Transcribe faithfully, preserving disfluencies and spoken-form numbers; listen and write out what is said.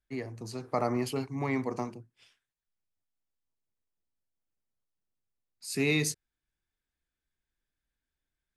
día. Entonces, para mí eso es muy importante. Sí,